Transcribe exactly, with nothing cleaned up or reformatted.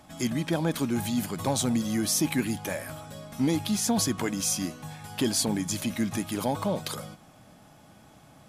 et lui permettre de vivre dans un milieu sécuritaire. Mais qui sont ces policiers? Quelles sont les difficultés qu'ils rencontrent?